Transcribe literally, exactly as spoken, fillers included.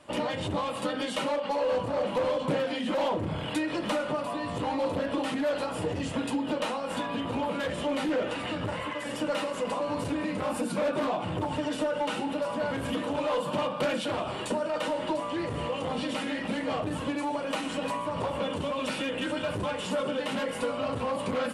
Kein Spaß, wenn ich komm, Mauerpop, Berillon. Während Rappers nicht Homo tätowiert, lasse ich mit gutem Pass in die Kurve explodiert. Ich bin der Klasse, Hamburgs Ledig, krasses Wetter. Doch ihre Scheibe und gute Laternen mit Silikon aus Pappbecher. Vater kommt und geht, und mach ich die Dinger. Bis Minimum meine Süße, ich sag auf mein Brille steht. Gib mir das Bike, schwer mit den Text, im Land rauspressen.